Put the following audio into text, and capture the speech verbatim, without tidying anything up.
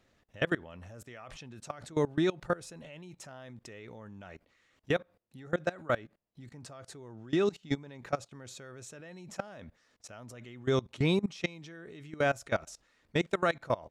Everyone has the option to talk to a real person anytime, day or night. Yep, you heard that right. You can talk to a real human in customer service at any time. Sounds like a real game changer if you ask us. Make the right call.